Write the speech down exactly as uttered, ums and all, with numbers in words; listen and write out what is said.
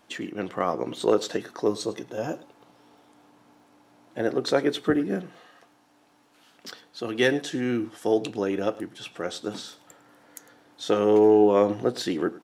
treatment problem. So let's take a close look at that. And it looks like it's pretty good. So again, to fold the blade up, you just press this. So um, let's see, we're